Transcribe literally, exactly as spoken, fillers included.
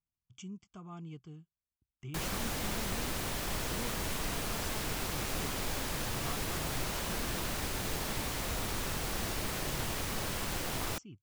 चिन्तितवान् यत् तेषां आसीत्।